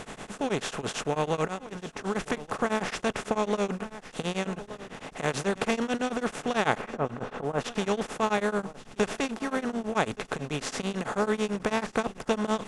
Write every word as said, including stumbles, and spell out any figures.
voice was swallowed up in the terrific crash that followed, and as there came another flash of the celestial fire, the figure in white could be seen hurrying back up the mountain.